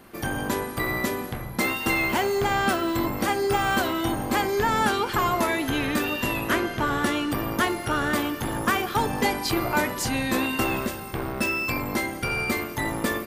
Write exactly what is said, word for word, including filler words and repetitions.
You are too.